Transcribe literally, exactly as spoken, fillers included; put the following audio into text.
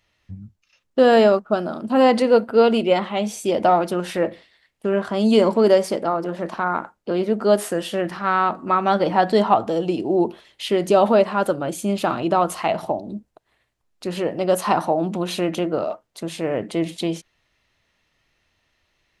对，有可能。他在这个歌里边还写到，就是就是很隐晦的写到，就是他有一句歌词是他妈妈给他最好的礼物是教会他怎么欣赏一道彩虹，就是那个彩虹不是这个，就是这这